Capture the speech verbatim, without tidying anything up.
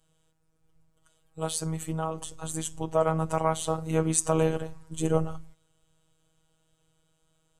Les semifinals es disputaren a Terrassa i a Vistalegre, Girona.